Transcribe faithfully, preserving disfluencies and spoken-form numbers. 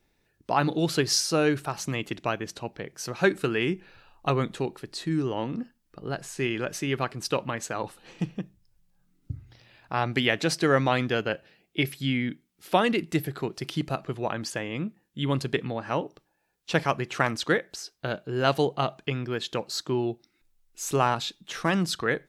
But I'm also so fascinated by this topic, so hopefully I won't talk for too long, but let's see. Let's see if I can stop myself. um, but yeah, just a reminder that if you find it difficult to keep up with what I'm saying, you want a bit more help, check out the transcripts at levelupenglish dot school slash transcript